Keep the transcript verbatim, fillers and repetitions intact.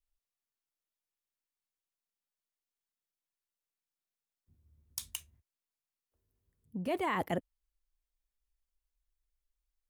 Gada a ƙarƙashin